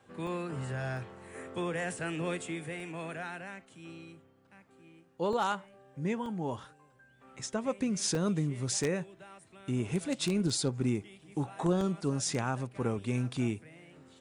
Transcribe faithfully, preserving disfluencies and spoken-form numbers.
Coisa, por essa noite vem morar aqui, aqui. Olá, meu amor. Estava pensando em você e refletindo sobre o quanto ansiava por alguém que